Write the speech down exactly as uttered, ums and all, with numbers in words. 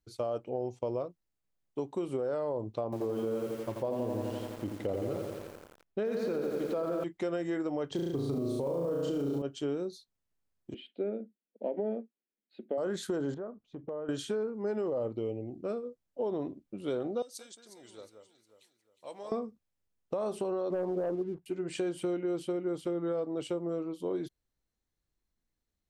saat on falan. dokuz veya on tam böyle kapanmamış dükkanda. Neyse bir tane dükkana girdim, açık mısınız falan, açığız açığız. İşte ama sipariş vereceğim. Siparişi menü verdi önümde. Onun üzerinden seçtim güzel. Ama daha sonra adam geldi bir sürü bir şey söylüyor söylüyor söylüyor anlaşamıyoruz. O